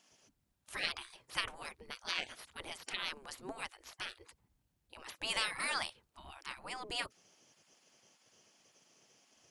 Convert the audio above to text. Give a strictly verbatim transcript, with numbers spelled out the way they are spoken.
Friday, said Warden at last, when his time was more than spent. You must be there early, or there will be a...